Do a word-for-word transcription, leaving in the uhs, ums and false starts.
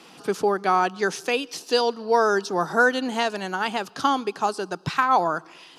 before God. Your faith-filled words were heard in heaven, and I have come because of the power